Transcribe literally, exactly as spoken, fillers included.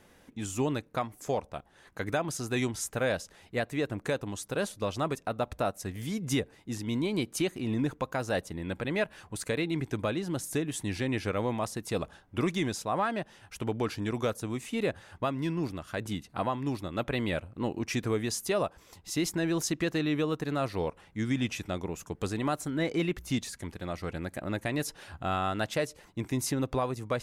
из зоны комфорта. Когда мы создаем стресс, и ответом к этому стрессу должна быть адаптация в виде изменения тех или иных показателей. Например, ускорение метаболизма с целью снижения жировой массы тела. Другими словами, чтобы больше не ругаться в эфире, вам не нужно ходить, а вам нужно, например, ну, учитывая вес тела, сесть на велосипед или велотренажер и увеличить нагрузку, позаниматься на эллиптическом тренажере, наконец, начать интенсивно плавать в бассейне,